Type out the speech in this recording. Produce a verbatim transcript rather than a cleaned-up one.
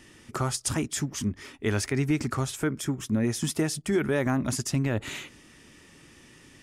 koste tre tusind, eller skal det virkelig koste fem tusind? Og jeg synes, det er så dyrt hver gang, og så tænker jeg,